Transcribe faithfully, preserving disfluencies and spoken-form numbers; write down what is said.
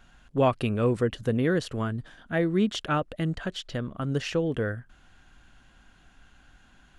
Walking over to the nearest one, I reached up and touched him on the shoulder.